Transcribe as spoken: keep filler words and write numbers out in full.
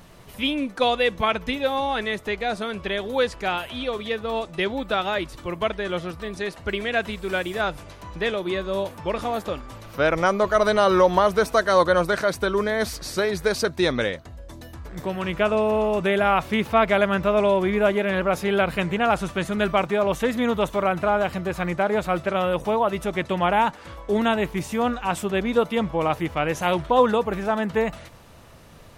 cinco de partido, en este caso entre Huesca y Oviedo. Debuta Gaich por parte de los ostenses, primera titularidad del Oviedo. Borja Bastón. Fernando Cardenal, lo más destacado que nos deja este lunes seis de septiembre. Un comunicado de la FIFA que ha lamentado lo vivido ayer en el Brasil-Argentina, la suspensión del partido a los seis minutos por la entrada de agentes sanitarios al terreno de juego. Ha dicho que tomará una decisión a su debido tiempo la FIFA. De Sao Paulo, precisamente,